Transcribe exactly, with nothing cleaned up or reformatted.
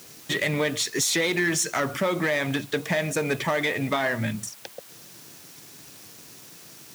in which shaders are programmed depends on the target environment.